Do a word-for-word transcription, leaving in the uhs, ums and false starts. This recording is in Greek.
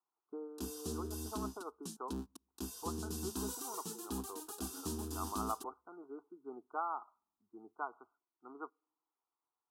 Και εγώ γιατί θα μας ρωτήσω πώς ήταν η ζωή, όχι μόνο πριν από το πετρελαιό πρόγραμμα, αλλά πώς ήταν η ζωή σου γενικά, γενικά, ίσως, νομίζω